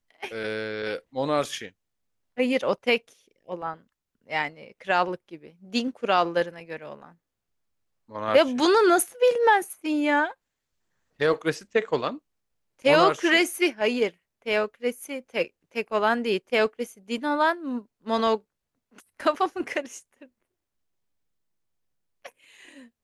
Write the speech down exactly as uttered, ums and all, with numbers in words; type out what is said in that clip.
Ee, monarşi. Hayır, o tek olan, yani krallık gibi. Din kurallarına göre olan. Ya Monarşi. bunu nasıl bilmezsin ya? Teokrasi tek olan. Monarşi. Teokrasi, hayır. Teokrasi tek, tek olan değil. Teokrasi din olan, mono kafamı karıştırdı.